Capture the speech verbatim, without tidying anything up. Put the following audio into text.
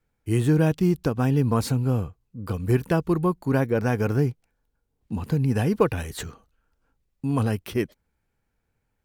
हिजो राती तपाईँले मसँग गम्भीरतापूर्वक कुरा गर्दागर्दै म त निदाइपठाएछु। मलाई खेद